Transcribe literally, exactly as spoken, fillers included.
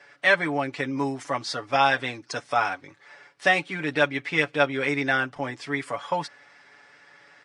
everyone can move from surviving to thriving. Thank you to W P F W eighty-nine point three for hosting.